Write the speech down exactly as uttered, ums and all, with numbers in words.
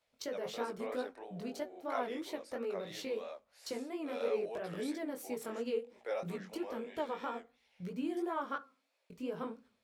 द्वादशाधिकद्विचत्वारिंशत्तमे वर्षे चेन्नैनगरे प्रभञ्जनस्य समये विद्युतन्तवः विदीर्णाः इति अहं